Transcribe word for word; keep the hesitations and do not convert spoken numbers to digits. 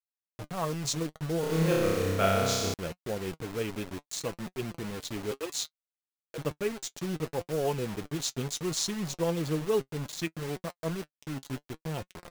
The hounds looked more fast while they paraded with sudden intimacy with us, and the faint toot of a horn in the distance was seized on as a welcome signal for unobtrusive departure.